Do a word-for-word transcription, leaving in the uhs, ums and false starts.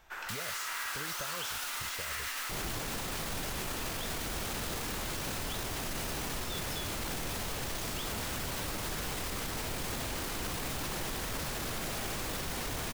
Yes, three thousand, he shouted.